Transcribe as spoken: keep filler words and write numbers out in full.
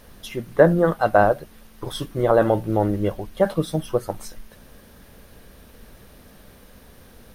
Monsieur Damien Abad, pour soutenir l'amendement numéro quatre cent soixante-sept.